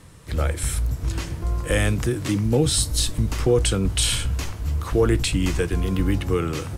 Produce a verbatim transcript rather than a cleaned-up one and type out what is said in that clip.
life. And the most important quality that an individual